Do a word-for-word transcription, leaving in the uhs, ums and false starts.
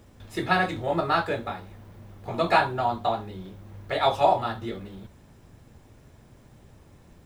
สิบห้านาทีผมว่ามันมากเกินไปผมต้องการนอนตอนนี้ไปเอาเขาออกมาเดี๋ยวนี้